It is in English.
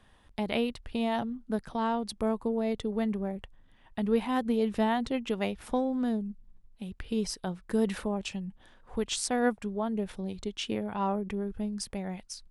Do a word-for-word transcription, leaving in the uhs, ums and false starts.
At eight p m the clouds broke away to windward, and we had the advantage of a full moon, a piece of good fortune which served wonderfully to cheer our drooping spirits.